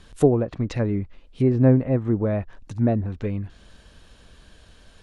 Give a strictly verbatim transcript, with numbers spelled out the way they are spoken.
For let me tell you, he is known everywhere that men have been.